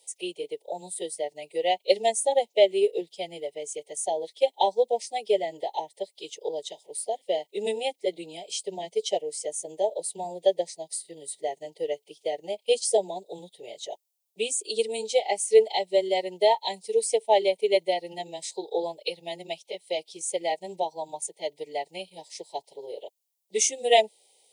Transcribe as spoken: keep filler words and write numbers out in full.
qeyd edib. Onun sözlərinə görə, Ermənistan rəhbərliyi ölkəni ilə vəziyyətə salır ki, ağlı başına gələndə artıq gec olacaq. Ruslar və ümumiyyətlə dünya ictimaiyyəti Çar Rusiyasında Osmanlıda daşnaq sütun üzvlərinin törətdiklərini heç zaman unutmayacaq. Biz iyirminci əsrin əvvəllərində anti-Rusiya fəaliyyəti ilə dərindən məşğul olan erməni məktəb və kilsələrinin bağlanması tədbirlərini yaxşı xatırlayırıq. Düşünmürəm